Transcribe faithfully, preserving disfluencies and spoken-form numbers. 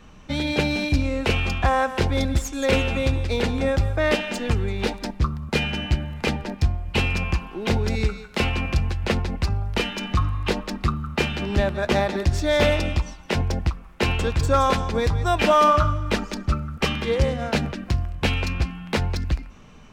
Years I've been slaving in your factory. Ooh, never had a chance to talk with the boss. Yeah.